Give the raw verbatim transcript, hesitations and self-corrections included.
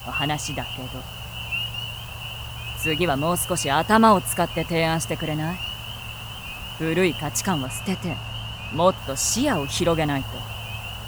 話だけど、次はもう少し頭を使って提案してくれない？古い価値観は捨てて、もっと視野を広げないと。